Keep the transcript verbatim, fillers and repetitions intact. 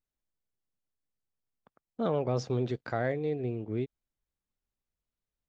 Não, eu gosto muito de carne, linguiça.